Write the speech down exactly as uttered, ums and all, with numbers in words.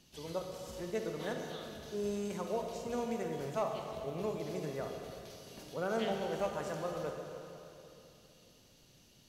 조금 더 길게 누르면 이 하고 신호음이 들리면서 목록 이름이 들려. 원하는 목록에서 다시 한번 눌러.